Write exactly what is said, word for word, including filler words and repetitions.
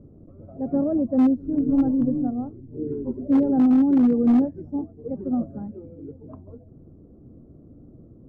La parole est à Monsieur Jean-Marie Bessara pour soutenir l'amendement numéro neuf cent quatre-vingt-cinq.